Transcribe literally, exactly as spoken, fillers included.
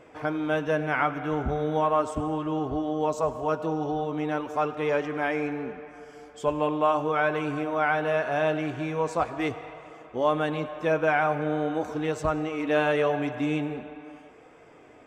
محمدًا عبده ورسوله وصفوته من الخلق أجمعين، صلى الله عليه وعلى آله وصحبه ومن اتبعه مخلصًا إلى يوم الدين.